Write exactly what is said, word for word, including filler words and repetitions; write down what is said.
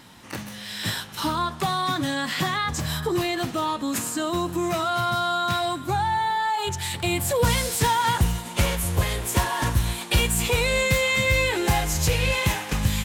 Pop on a hat with a bubble so bright. It's winter, it's winter, it's here.